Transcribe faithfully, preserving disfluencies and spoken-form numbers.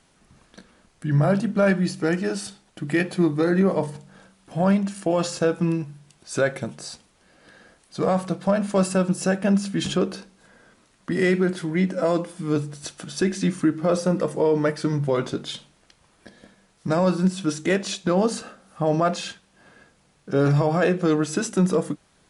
We multiply these values to get to a value of zero point four seven seconds. So after zero point four seven seconds we should be able to read out with sixty-three percent of our maximum voltage. Now, since the sketch knows how much, uh, how high the resistance of